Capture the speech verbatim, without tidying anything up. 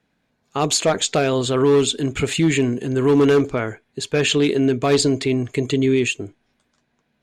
Abstract styles arose in profusion in the Roman Empire, especially in the Byzantine continuation.